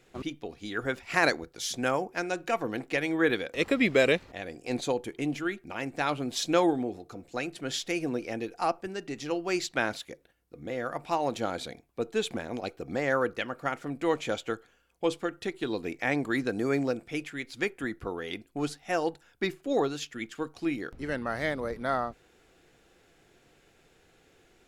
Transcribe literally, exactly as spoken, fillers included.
People here have had it with the snow and the government getting rid of it. It could be better. Adding insult to injury, nine thousand snow removal complaints mistakenly ended up in the digital wastebasket. The mayor apologizing. But this man, like the mayor, a Democrat from Dorchester, was particularly angry the New England Patriots victory parade was held before the streets were clear. Even my hand weight now.